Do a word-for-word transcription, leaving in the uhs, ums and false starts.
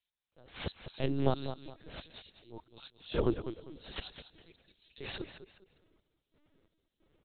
dass ein Mann und